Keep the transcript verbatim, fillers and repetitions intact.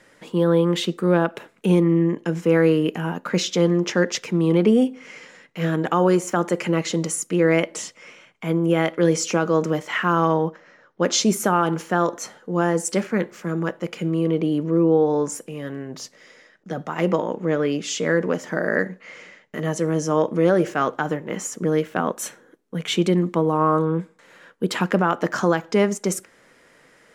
healing. She grew up in a very uh, Christian church community and always felt a connection to spirit, and yet really struggled with how what she saw and felt was different from what the community rules and the Bible really shared with her. And as a result, really felt otherness, really felt like she didn't belong. We talk about the collectives. Dis-